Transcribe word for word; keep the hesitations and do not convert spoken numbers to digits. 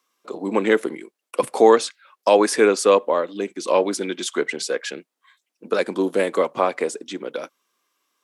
We want to hear from you. Of course, always hit us up. Our link is always in the description section. Black and Blue Vanguard Podcast at gmail dot com.